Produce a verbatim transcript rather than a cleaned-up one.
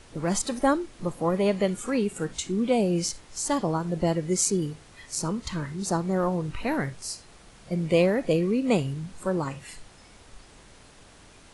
The rest of them, before they have been free for two days, settle on the bed of the sea, sometimes on their own parents, and there they remain for life.